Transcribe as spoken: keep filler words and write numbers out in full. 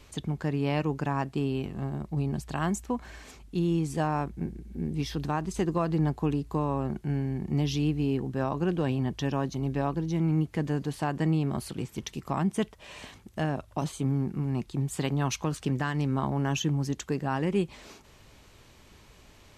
crtnu karijeru gradi u inostranstvu i za više od dvadeset godina koliko ne živi u Beogradu, a inače rođeni Beograđani, nikada do sada nije imao solistički koncert, osim nekim srednjoškolskim danima u našoj muzičkoj galeriji.